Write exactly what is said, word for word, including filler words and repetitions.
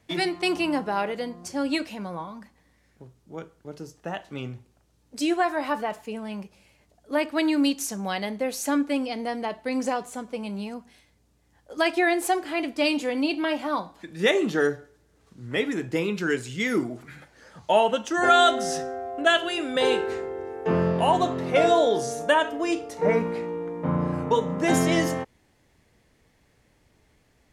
I've been thinking about it until you came along. What, what does that mean? Do you ever have that feeling, like when you meet someone and there's something in them that brings out something in you? Like you're in some kind of danger and need my help. Danger? Maybe the danger is you. All the drugs that we make, all the pills that we take. Well, this is...